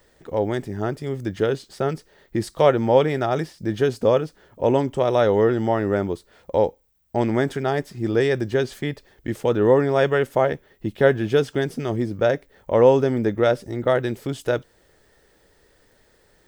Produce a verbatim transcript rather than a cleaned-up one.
or went in hunting with the Judge's sons. He escorted Molly and Alice, the Judge's daughters, along twilight or early morning rambles. Or on winter nights, he lay at the Judge's feet before the roaring library fire. He carried the Judge's grandson on his back, or rolled them in the grass and guarded footsteps.